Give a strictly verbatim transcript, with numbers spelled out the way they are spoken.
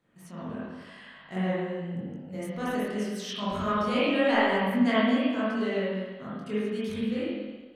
Hem, n'est-ce pas? C'est ce que je comprends bien là, la la dynamique entre le entre que vous décrivez?